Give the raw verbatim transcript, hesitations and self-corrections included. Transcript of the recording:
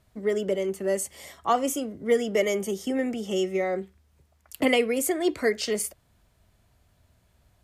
really been into this. Obviously, really been into human behavior. And I recently purchased